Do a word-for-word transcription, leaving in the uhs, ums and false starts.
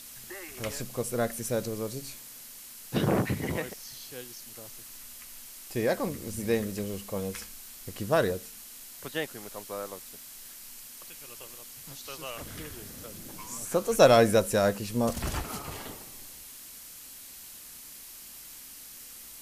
Teraz szybko z reakcji sobie trzeba zobaczyć. Siedzi z murasy. Ty, jak on z ideą widział, że już koniec? Jaki wariat. Podziękuj mu tam za elokcję. A ty fioletowy, no to za... Co to za realizacja? Jakiś ma...